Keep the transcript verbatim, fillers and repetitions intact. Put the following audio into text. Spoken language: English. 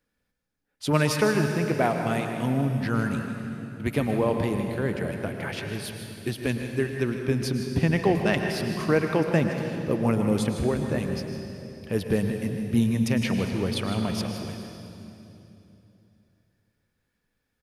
So when I started to think about my own journey to become a well-paid encourager, I thought, gosh, it's, it's been, there, there's been some pinnacle things, some critical things, but one of the most important things has been in being intentional with who I surround myself with.